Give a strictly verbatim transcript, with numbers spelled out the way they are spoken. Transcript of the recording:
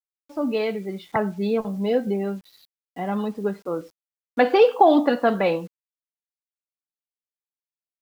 açougueiros, eles faziam, meu Deus, era muito gostoso. Mas você encontra também.